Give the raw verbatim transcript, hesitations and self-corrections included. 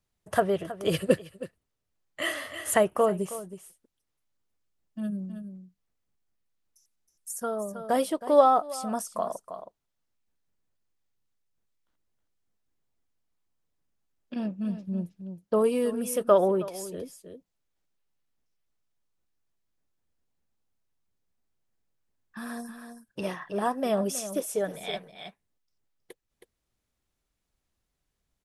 食べるっていう。最高です。ううん。ん。そう。外食はしますか？うん、うん、うん。どういう店が多いです？ああー、いや、ラーメン美味しいですよね。